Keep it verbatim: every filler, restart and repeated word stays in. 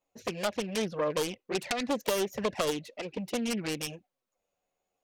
Nothing newsworthy, returned his gaze to the page and continued reading.